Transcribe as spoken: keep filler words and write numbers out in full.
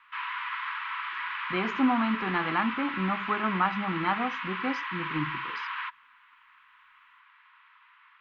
De este momento en adelante no fueron más nominados duques ni príncipes.